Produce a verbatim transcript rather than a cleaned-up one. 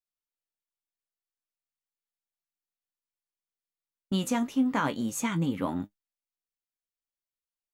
你将听到以下内容：